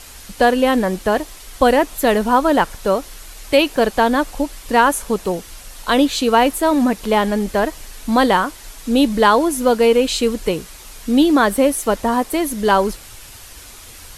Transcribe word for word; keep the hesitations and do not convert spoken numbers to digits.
उतरल्यानंतर परत चढवावं लागतं, ते करताना खूप त्रास होतो. आणि शिवायचं म्हटल्यानंतर मला, मी ब्लाऊज वगैरे शिवते, मी माझे स्वतःचेच ब्लाऊज